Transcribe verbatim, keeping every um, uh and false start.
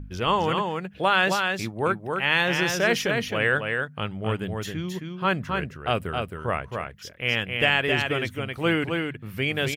his own. own. Plus, Plus, he worked, he worked as, as a session, a session player, player on more on than more two hundred other, other projects. projects. And, and that, that is going to conclude Venus